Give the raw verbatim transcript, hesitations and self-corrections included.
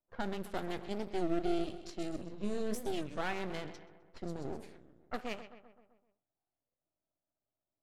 coming from their inability to use the environment to move. Okay.